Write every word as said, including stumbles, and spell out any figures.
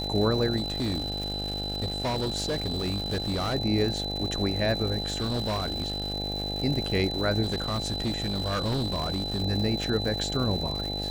Corollary two. It follows secondly that the ideas which we have of external bodies indicate rather the constitution of our own body than the nature of external bodies.